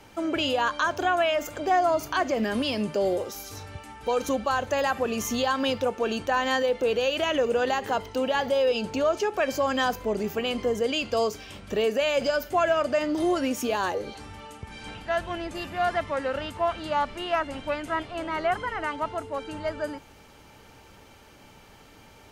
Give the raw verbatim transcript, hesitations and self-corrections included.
Umbría a través de dos allanamientos. Por su parte, la Policía Metropolitana de Pereira logró la captura de veintiocho personas por diferentes delitos, tres de ellos por orden judicial. Los municipios de Pueblo Rico y Apía se encuentran en alerta naranja por posibles delitos.